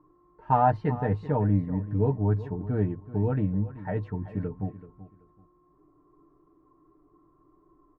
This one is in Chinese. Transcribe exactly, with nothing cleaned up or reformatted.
他现在效力于德国球队柏林排球俱乐部。